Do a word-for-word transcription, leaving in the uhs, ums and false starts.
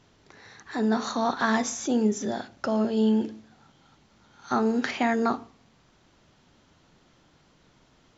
and how are things going on here now?